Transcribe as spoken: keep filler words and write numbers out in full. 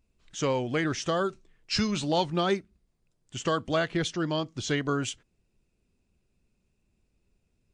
So later start. Choose Love Night to start Black History Month. The Sabres